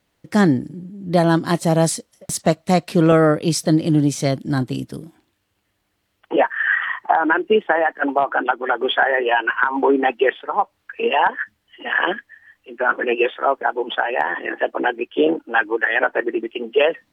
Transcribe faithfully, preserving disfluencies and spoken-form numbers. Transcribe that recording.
kan dalam acara Spectacular Eastern Indonesia nanti itu? Ya, uh, nanti saya akan bawakan lagu-lagu saya yang Amboina Jazz Rock, ya, ya. Itu Amboina Jazz Rock, album saya yang saya pernah bikin lagu daerah tapi dibikin jazz.